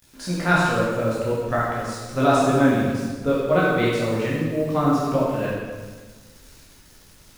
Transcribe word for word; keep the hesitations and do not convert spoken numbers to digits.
Saint Castor at first taught the practice to the Lacedaemonians that whatever be its origin, all clans have adopted it.